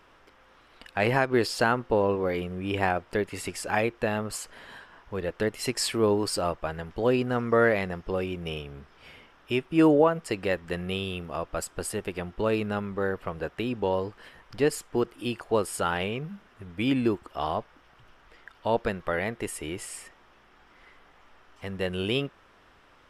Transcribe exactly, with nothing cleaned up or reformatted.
I have your sample wherein we have thirty-six items with a thirty-six rows of an employee number and employee name. If you want to get the name of a specific employee number from the table, just put equal sign, VLOOKUP, open parenthesis, and then link